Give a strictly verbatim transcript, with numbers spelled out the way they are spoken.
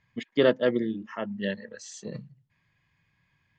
مشكلة تقابل حد يعني، بس